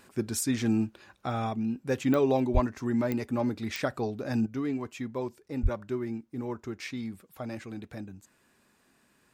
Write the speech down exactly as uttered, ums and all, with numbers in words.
the decision um, that you no longer wanted to remain economically shackled and doing what you both ended up doing in order to achieve financial independence?